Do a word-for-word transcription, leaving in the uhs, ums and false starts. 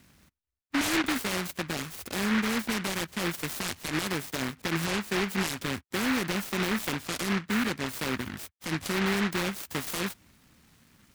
Man deserves the best, and there's no better place to shop for Mother's Day than Whole Foods Market. They're your destination for unbeatable savings, from premium gifts to first